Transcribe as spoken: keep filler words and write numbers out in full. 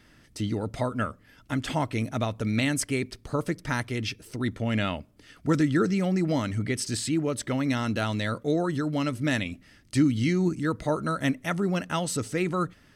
to your partner. I'm talking about the Manscaped Perfect Package three point oh. Whether you're the only one who gets to see what's going on down there or you're one of many, do you, your partner, and everyone else a favor.